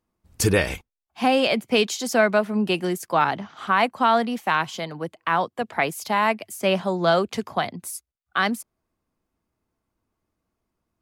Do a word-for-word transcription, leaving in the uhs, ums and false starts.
today. Hey, it's Paige DeSorbo from Giggly Squad. High quality fashion without the price tag. Say hello to Quince. I'm